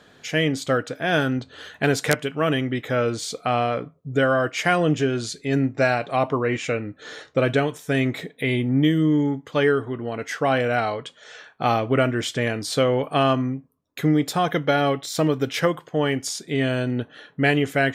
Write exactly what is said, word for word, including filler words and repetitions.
chain start to end, and has kept it running because uh, there are challenges in that operation that I don't think a new player who would want to try it out uh, would understand. So um, can we talk about some of the choke points in manufacturing